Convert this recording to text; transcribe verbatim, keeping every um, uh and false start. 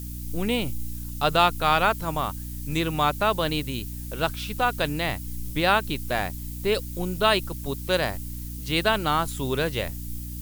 उ'नें अदाकारा थमां निर्माता बनी दी रक्षिता कन्नै ब्याह् कीता ऐ ते उं'दा इक पुत्तर ऐ जेह्‌दा नांऽ सूरज ऐ।